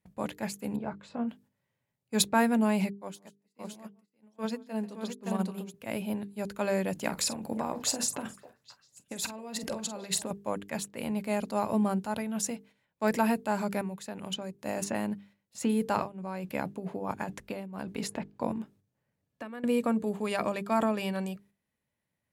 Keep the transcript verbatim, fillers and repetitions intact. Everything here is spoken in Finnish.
podcastin jakson. Jos päivän aihe kosketti sinua, suosittelen tutustumaan linkkeihin, jotka löydät jakson kuvauksesta. Jos haluaisit osallistua podcastiin ja kertoa oman tarinasi, voit lähettää hakemuksen osoitteeseen siitä on vaikea puhua at gmail piste com. Tämän viikon puhuja oli Karoliina Nikko.